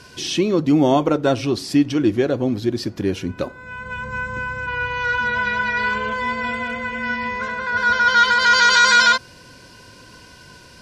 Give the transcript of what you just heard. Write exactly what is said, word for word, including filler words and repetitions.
Trechinho de uma obra da Jocy de Oliveira. Vamos ver esse trecho então.